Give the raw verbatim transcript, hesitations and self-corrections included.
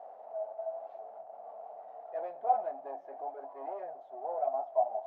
Eventualmente se convertiría en su obra más famosa.